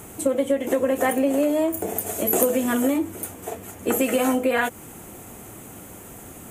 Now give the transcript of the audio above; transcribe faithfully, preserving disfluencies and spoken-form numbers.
छोटे छोटे टुकड़े कर लिए हैं। इसको भी हमने इसी गेहूं के आटे